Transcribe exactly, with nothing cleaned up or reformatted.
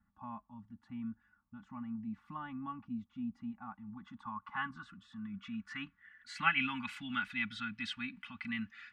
part of the team that's running the Flying Monkeys G T out in Wichita, Kansas, which is a new G T. Slightly longer format for the episode this week, clocking in